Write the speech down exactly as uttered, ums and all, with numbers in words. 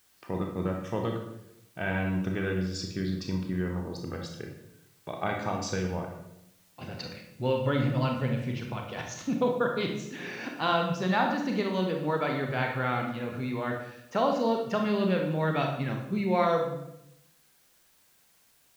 product or that product, and together with the security team, K V M was the best fit. But I can't say why. Oh, that's okay. We'll bring him on for in a future podcast. No worries. Um, so now, just to get a little bit more about your background, you know, who you are. Tell us a little. Tell me a little bit more about, you know, who you are.